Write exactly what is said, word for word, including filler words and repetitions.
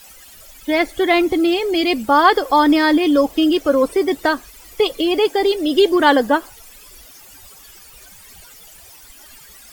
Restaurant ने मेरे बाद औने आह्‌ले लोकें गी परोसी दित्ता ते एह्दे करी मिगी बुरा लग्गा।